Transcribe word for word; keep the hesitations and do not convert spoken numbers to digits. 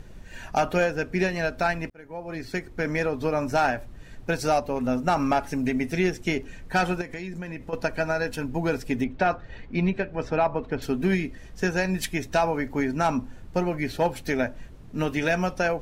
А тоа е запирање на тајни преговори со екс-премиерот Зоран Заев. Председателот на ЗНАМ Максим Димитриевски кажа дека измени по така наречен бугарски диктат и никаква соработка со ДУИ се заеднички ставови кои ЗНАМ прво ги соопштиле, но дилемата е